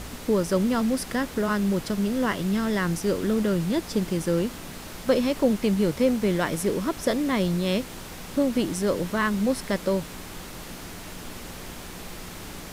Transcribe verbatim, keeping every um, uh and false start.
của giống nho Muscat Blanc, một trong những loại nho làm rượu lâu đời nhất trên thế giới. Vậy hãy cùng tìm hiểu thêm về loại rượu hấp dẫn này nhé. Hương vị rượu vang Moscato.